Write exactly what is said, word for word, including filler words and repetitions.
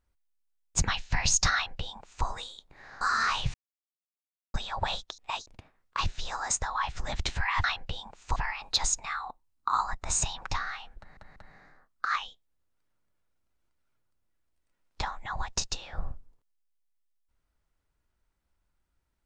It's my first time being fully alive, fully awake. I, I feel as though I've lived forever. I'm being fuller and just now, all at the same time. I don't know what to do.